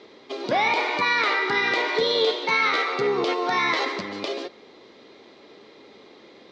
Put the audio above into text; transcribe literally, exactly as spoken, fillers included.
Bersama kita kuat.